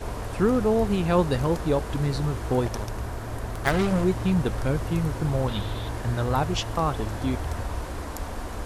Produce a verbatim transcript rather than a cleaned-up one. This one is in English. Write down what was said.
Through it all he held the healthy optimism of boyhood, carrying with him the perfume of the morning and the lavish heart of youth.